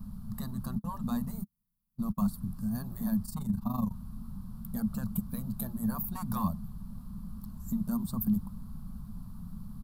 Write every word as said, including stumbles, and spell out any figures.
can be controlled by the low pass filter, and we had seen how capture range can be roughly got in terms of liquid.